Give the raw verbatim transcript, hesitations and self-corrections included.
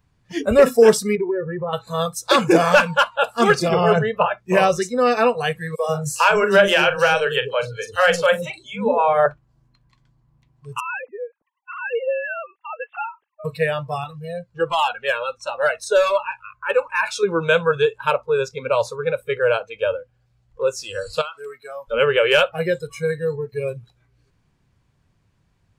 And they're forcing me to wear Reebok pumps. I'm done. I'm done. To wear Reebok pumps. Yeah, I was like, you know what? I don't like Reeboks. I would, ra yeah, I'd rather get punched in the face. All right, so I think you are. Okay, I'm bottom here. You're bottom, yeah, I'm on the top. All right, so I, I don't actually remember the, how to play this game at all, so we're going to figure it out together. Let's see here. So there we go. Oh, there we go, yep. I get the trigger, we're good.